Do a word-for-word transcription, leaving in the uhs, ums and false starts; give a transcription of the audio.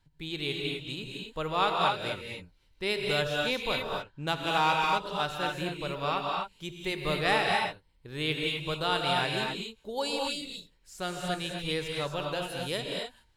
पी rating दी परवाह् करदे न ते दर्शकें पर नकारात्मक असर दी परवाह् कीते बगैर रेटिंग बधाने आह्‌ली कोई बी सनसनीखेज खबर दस्सियै